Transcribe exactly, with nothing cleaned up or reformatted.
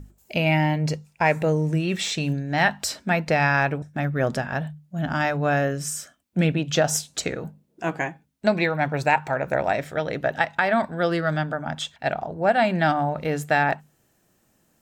And I believe she met my dad, my real dad, when I was maybe just two. Okay. Nobody remembers that part of their life, really, but I, I don't really remember much at all. What I know is that